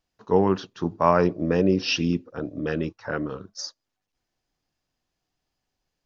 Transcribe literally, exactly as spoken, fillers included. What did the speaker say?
gold to buy many sheep and many camels.